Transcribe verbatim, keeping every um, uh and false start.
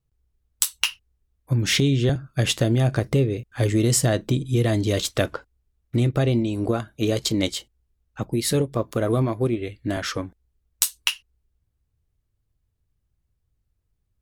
Omushaija ashutami aha katebe ajwaire esaati y'erangi ya kitaka n'empare ndaingwa eya kinekye akwitse orupapura rw'amahurire nashoma.